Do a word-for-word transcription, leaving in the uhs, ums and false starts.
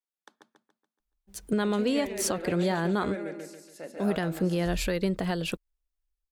När man vet saker om hjärnan och hur den fungerar så är det inte heller så